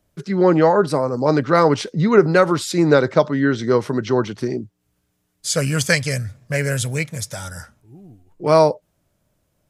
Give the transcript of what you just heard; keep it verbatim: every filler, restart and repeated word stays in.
fifty-one yards on him on the ground, which you would have never seen that a couple years ago from a Georgia team. So you're thinking maybe there's a weakness down there. Well,